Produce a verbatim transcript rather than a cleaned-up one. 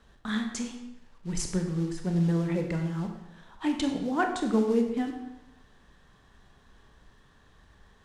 "Auntie," whispered Ruth when the miller had gone out, "I don't want to go with him."